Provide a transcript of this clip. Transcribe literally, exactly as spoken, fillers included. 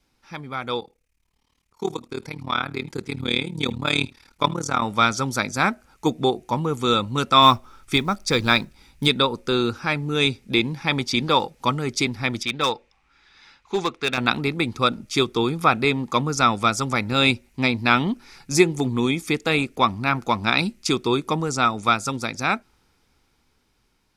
hai mươi ba độ. Khu vực từ Thanh Hóa đến Thừa Thiên Huế nhiều mây, có mưa rào và dông rải rác, cục bộ có mưa vừa, mưa to, phía Bắc trời lạnh, nhiệt độ từ hai mươi đến hai mươi chín độ, có nơi trên hai mươi chín độ. Khu vực từ Đà Nẵng đến Bình Thuận, chiều tối và đêm có mưa rào và dông vài nơi, ngày nắng, riêng vùng núi phía Tây Quảng Nam, Quảng Ngãi, chiều tối có mưa rào và dông rải rác.